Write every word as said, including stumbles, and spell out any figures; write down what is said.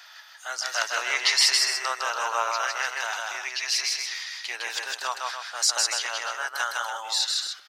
از ادای کسی زندان درآوردن یا تحقیر کسی گرفته تا مسخره کردن تنها آموزش.